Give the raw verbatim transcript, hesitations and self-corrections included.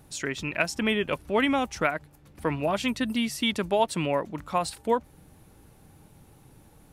administration estimated a forty mile trek from Washington, D C to Baltimore would cost four